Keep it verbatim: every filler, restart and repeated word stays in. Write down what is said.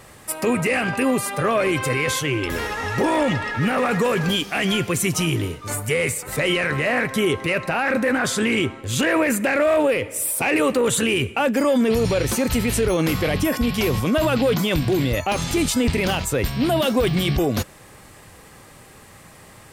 Студенты устроить решили. Бум новогодний они посетили. Здесь фейерверки, петарды нашли. Живы-здоровы, с салюта ушли. Огромный выбор сертифицированной пиротехники в новогоднем буме. Аптечный тринадцать. Новогодний бум.